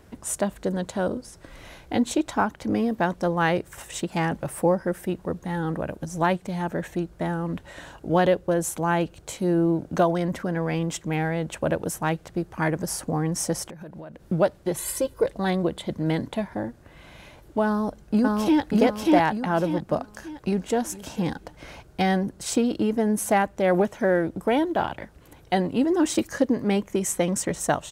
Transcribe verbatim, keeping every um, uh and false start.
stuffed in the toes. And she talked to me about the life she had before her feet were bound, what it was like to have her feet bound, what it was like to go into an arranged marriage, what it was like to be part of a sworn sisterhood, what, what this secret language had meant to her. Well, you well, can't get you that can't, out of a book. You just can't. And she even sat there with her granddaughter. And even though she couldn't make these things herself,